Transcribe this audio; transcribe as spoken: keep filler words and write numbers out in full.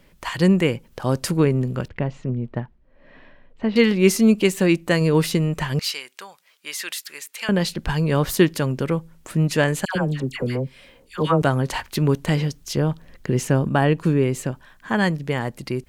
다른 데 더 두고 있는 것 같습니다. 사실 예수님께서 이 땅에 오신 당시에도 예수 그리스도께서 태어나실 방이 없을 정도로 분주한 사람들 때문에 요한방을 잡지 못하셨죠. 그래서 말구유에서 하나님의 아들이